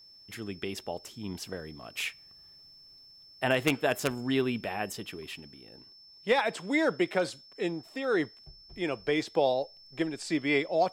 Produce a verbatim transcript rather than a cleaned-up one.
Major League Baseball teams very much. And I think that's a really bad situation to be in. Yeah, it's weird because in theory, you know, baseball, given its C B A, ought